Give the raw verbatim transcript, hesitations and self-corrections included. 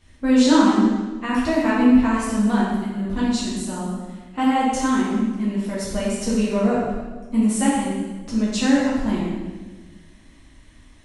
Rajan, after having passed a month in the punishment cell, had had time, in the first place, to weave a rope, in the second, to mature a plan.